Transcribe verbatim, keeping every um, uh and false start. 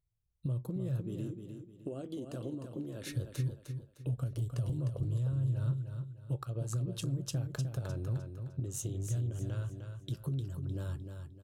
makumi abiri wagiitaho makumi ashatu okagiitaho makumi ana okabazamu kimwe kya kataano nizingana na ikumi na munaana.